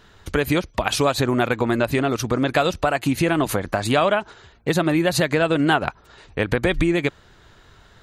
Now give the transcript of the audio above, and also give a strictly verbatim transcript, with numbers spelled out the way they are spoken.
precios pasó a ser una recomendación a los supermercados para que hicieran ofertas y ahora esa medida se ha quedado en nada. El P P pide que